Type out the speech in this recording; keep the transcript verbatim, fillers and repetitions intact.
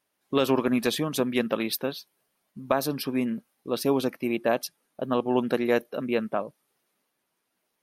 Les organitzacions ambientalistes basen sovint les seues activitats en el voluntariat ambiental.